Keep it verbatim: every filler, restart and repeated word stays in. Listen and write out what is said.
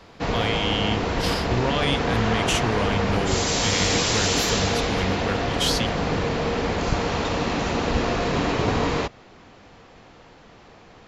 I try and make sure I know uh, where the film is going, where each scene.